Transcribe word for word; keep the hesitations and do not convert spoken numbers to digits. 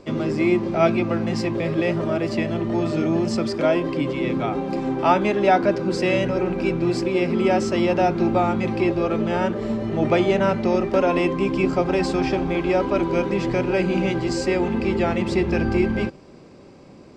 मज़ीद आगे बढ़ने से पहले हमारे चैनल को ज़रूर सब्सक्राइब कीजिएगा। आमिर लियाकत हुसैन और उनकी दूसरी अहलिया सैयदा तूबा आमिर के दरमियान मुबैना तौर पर अलहदगी की खबरें सोशल मीडिया पर गर्दिश कर रही हैं, जिससे उनकी जानिब से तरतीब भी